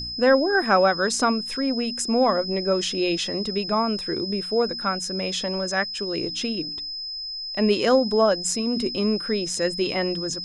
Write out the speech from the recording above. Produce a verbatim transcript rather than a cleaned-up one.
There were, however, some three weeks more of negotiation to be gone through before the consummation was actually achieved, and the ill blood seemed to increase as the end was approaching.